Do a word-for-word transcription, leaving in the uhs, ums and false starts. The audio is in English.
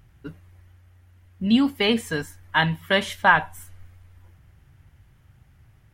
New faces and fresh facts.